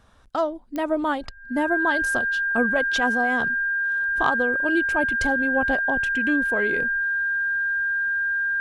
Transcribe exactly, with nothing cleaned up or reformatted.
"Oh, never mind, never mind such, a wretch as I am. Father, only try to tell me what I ought to do for you."